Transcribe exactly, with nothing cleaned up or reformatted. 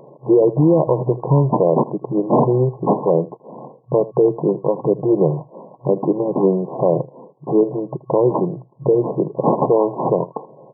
The idea of the contrast between seeing the friend, partaking of the dinner, and imagining her drinking poison gave him a strong shock.